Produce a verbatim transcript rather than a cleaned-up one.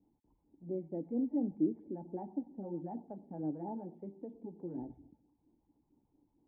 Des de temps antics, la plaça s'ha usat per celebrar les festes populars.